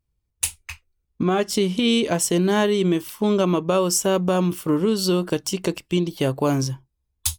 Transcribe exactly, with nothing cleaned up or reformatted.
Machi hii Arsenal imefunga mabao saba mfululizo katika kipindi cha kwanza.